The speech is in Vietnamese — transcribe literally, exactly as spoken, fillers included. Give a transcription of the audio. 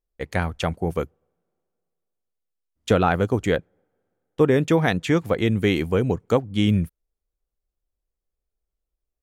cao trong khu vực. Trở lại với câu chuyện. Tôi đến chỗ hẹn trước và yên vị với một cốc gin